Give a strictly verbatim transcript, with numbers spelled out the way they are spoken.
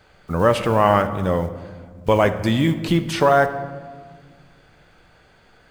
in a restaurant, you know, but like, do you keep track